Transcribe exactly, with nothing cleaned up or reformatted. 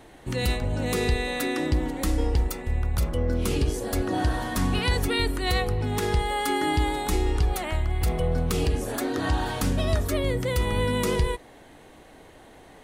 He's alive. He's risen. He's alive. He's risen.